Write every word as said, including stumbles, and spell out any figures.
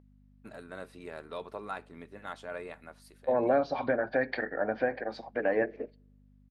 اللي انا فيها، اللي هو بطلع كلمتين عشان اريح نفسي، والله فاهمني؟ يا صاحبي انا فاكر انا فاكر يا صاحبي الايام دي.